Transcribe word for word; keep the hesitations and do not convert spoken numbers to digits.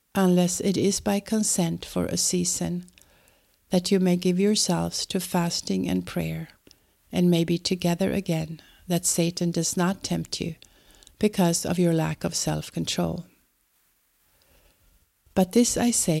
unless it is by consent for a season, that you may give yourselves to fasting and prayer, and may be together again, that Satan does not tempt you because of your lack of self-control. But this I say